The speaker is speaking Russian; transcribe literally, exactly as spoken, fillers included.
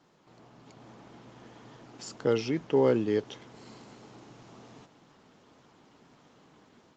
скажи туалет